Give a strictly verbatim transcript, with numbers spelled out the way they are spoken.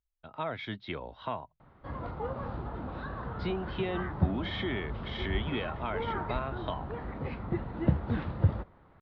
二十九号，今天不是十月二十八号。